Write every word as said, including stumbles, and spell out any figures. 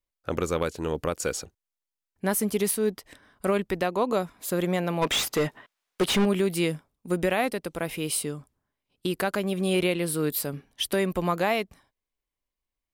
образовательного процесса. Нас интересует роль педагога в современном обществе, почему люди выбирают эту профессию и как они в ней реализуются, что им помогает